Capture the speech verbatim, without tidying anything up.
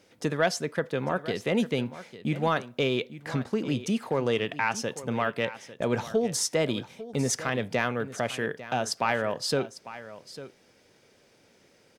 to the rest of the crypto market. If anything, market, you'd anything, want a you'd completely want a decorrelated completely asset to the market asset that would market hold steady would hold in this kind of downward pressure kind of downward uh, spiral. Pressure, so, uh, spiral. So